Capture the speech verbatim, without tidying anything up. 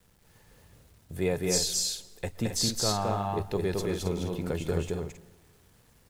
věc etická, je to věc rozhodnutí každého.